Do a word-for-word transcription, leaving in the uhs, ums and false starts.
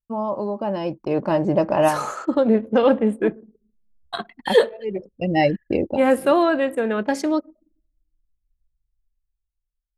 もう動かないっていう感じだから、そうです、そうです。諦めるしかないっていうか。いや、そうですよね。私も